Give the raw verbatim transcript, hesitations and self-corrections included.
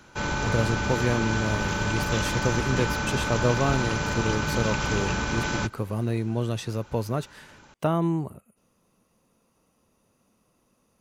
Od razu powiem, jest to Światowy Indeks Prześladowań, który co roku jest publikowany i można się zapoznać. Tam